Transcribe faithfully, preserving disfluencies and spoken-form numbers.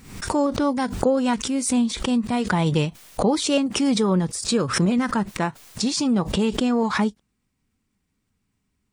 高等学校野球選手権大会で甲子園球場の土を踏めなかった自身の経験を背景